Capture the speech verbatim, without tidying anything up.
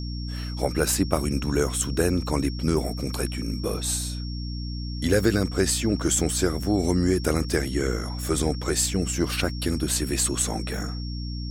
remplacée par une douleur soudaine quand les pneus rencontraient une bosse. Il avait l'impression que son cerveau remuait à l'intérieur, faisant pression sur chacun de ses vaisseaux sanguins.